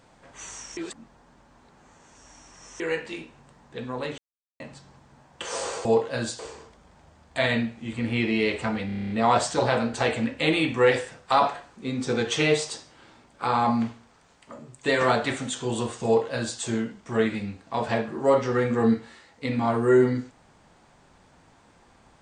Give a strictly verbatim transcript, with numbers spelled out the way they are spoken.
You're empty, then release your hands. As, and you can hear the air come in. Now I still haven't taken any breath up into the chest. Um, there are different schools of thought as to breathing. I've had Roger Ingram in my room